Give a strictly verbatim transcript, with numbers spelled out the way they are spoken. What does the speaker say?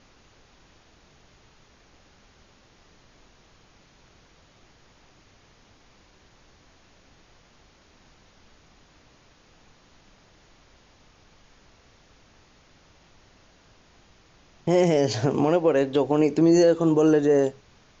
হ্যাঁ হ্যাঁ মনে পড়ে যখনই তুমি যে এখন বললে যে